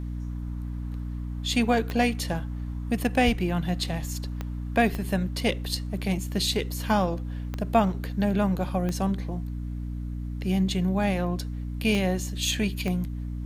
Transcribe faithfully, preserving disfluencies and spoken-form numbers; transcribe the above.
She woke later, with the baby on her chest, both of them tipped against the ship's hull, the bunk no longer horizontal. The engine wailed, gears shrieking,